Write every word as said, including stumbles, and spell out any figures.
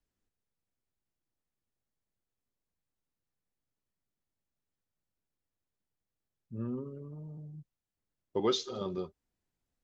Hum, tô gostando.